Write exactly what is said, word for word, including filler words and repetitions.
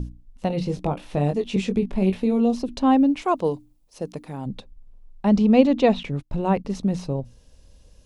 "Then it is but fair that you should be paid for your loss of time and trouble," said the Count, and he made a gesture of polite dismissal.